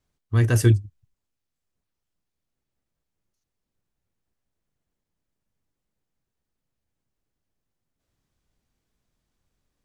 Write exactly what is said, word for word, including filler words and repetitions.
Como é que tá seu dia?